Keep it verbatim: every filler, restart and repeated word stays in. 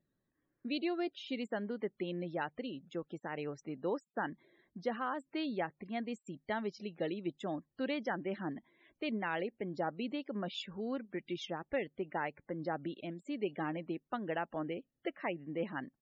Video ਵਿੱਚ ਸ਼੍ਰੀ ਸੰਧੂ ਤੇ ਤਿੰਨ ਯਾਤਰੀ ਜੋ ਕਿ ਸਾਰੇ ਉਸ ਦੇ ਦੋਸਤ ਸਨ ਜਹਾਜ਼ ਦੇ ਯਾਤਰੀਆਂ ਦੇ ਸੀਟਾਂ ਵਿਚਲੀ ਗਲੀ ਵਿੱਚੋਂ ਤੁਰੇ ਜਾਂਦੇ ਹਨ ਤੇ ਨਾਲੇ ਪੰਜਾਬੀ ਦੇ ਇੱਕ ਮਸ਼ਹੂਰ ਬ੍ਰਿਟਿਸ਼ ਰੈਪਰ ਤੇ ਗਾਇਕ ਪੰਜਾਬੀ ਐਮਸੀ ਦੇ ਗਾਣੇ ਦੇ ਭੰਗੜਾ ਪਾਉਂਦੇ ਦਿਖਾਈ ਦਿੰਦੇ ਹਨ।